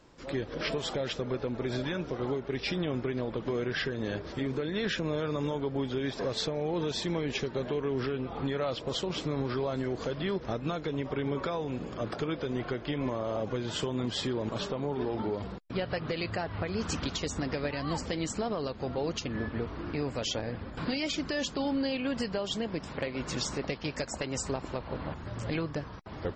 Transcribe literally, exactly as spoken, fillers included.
Что скажет об этом президент, по какой причине он принял такое решение. И в дальнейшем, наверное, много будет зависеть от самого Зосимовича, который уже не раз по собственному желанию уходил, однако не примыкал открыто никаким оппозиционным силам. Астамур Логуа. Я так далека от политики, честно говоря, но Станислава Лакоба очень люблю и уважаю. Но я считаю, что умные люди должны быть в правительстве, такие как Станислав Лакоба. Люда.